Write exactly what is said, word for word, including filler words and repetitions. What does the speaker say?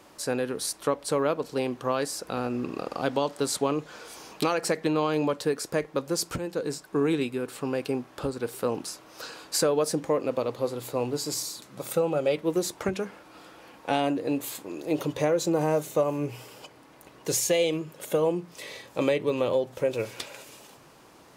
and it dropped so rapidly in price, and I bought this one not exactly knowing what to expect, but this printer is really good for making positive films. So what's important about a positive film? This is the film I made with this printer, and in, in comparison I have um, the same film I made with my old printer.